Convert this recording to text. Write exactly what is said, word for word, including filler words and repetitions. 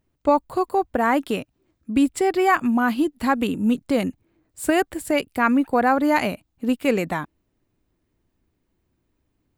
ᱯᱚᱠᱠᱷᱚ ᱠᱚ ᱯᱨᱟᱭ ᱜᱮ ᱵᱤᱪᱟᱹᱨ ᱨᱮᱭᱟᱜ ᱢᱟᱹᱦᱤᱛ ᱫᱷᱟᱹᱵᱤᱡ ᱢᱤᱫᱴᱟᱝ ᱥᱟᱹᱛ ᱥᱮᱪ ᱠᱟᱹᱢᱤ ᱠᱚᱨᱟᱣ ᱨᱮᱭᱟᱜ ᱮ ᱨᱤᱠᱟᱹ ᱞᱮᱫᱟ ᱾